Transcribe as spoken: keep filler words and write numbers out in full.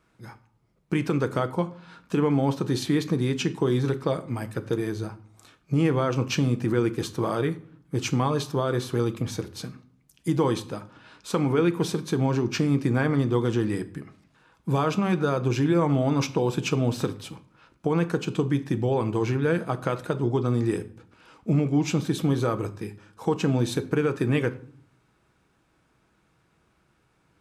Pritom da kako, trebamo ostati svjesni riječi koje je izrekla majka Tereza. Nije važno činiti velike stvari, već male stvari s velikim srcem. I doista, samo veliko srce može učiniti najmanji događaj lijepim. Važno je da doživljavamo ono što osjećamo u srcu. Ponekad će to biti bolan doživljaj, a katkad ugodan i lijep. U mogućnosti smo izabrati, hoćemo li se predati negativno